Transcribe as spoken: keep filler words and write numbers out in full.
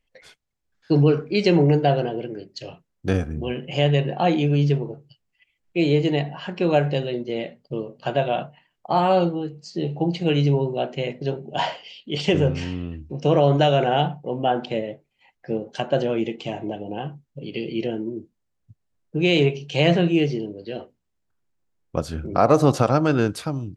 그 뭘 잊어먹는다거나 그런 거 있죠. 네네. 뭘 해야 되는데, 아, 이거 잊어먹었다. 그 예전에 학교 갈 때도 이제 그 가다가, 아, 그 공책을 잊어먹은 것 같아. 그좀 이래서 음, 돌아온다거나 엄마한테 그 갖다 줘 이렇게 한다거나 이런 이런 그게 이렇게 계속 이어지는 거죠. 맞아요. 음, 알아서 잘하면은 참